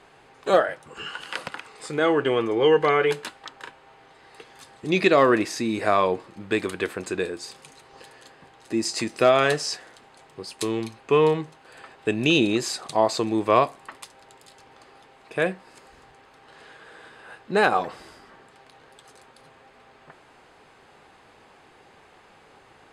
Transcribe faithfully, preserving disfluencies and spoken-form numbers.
Alright, so now we're doing the lower body. And you could already see how big of a difference it is. These two thighs, let's boom, boom. The knees also move up. Okay. Now,